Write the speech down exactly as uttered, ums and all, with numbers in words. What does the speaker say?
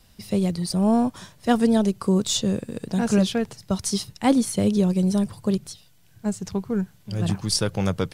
fait il y a deux ans, faire venir des coachs euh, d'un ah, club sportif à l'I S E G et organiser un cours collectif. Ah, c'est trop cool. Ouais, voilà. Du coup, ça qu'on n'a pas pu